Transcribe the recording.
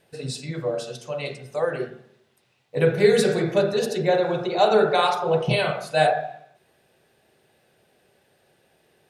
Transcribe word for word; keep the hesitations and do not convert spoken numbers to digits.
these few verses, twenty-eight to thirty, it appears if we put this together with the other gospel accounts that